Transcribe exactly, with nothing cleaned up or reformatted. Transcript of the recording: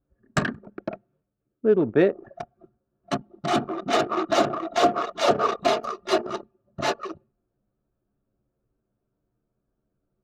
Little bit.